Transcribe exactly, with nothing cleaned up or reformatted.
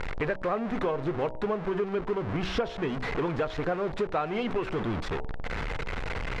এটা ক্লান্তিকর যে বর্তমান প্রজন্মের কোনো বিশ্বাস নেই এবং যা শেখানো হচ্ছে তা নিয়েই প্রশ্ন তুলছে।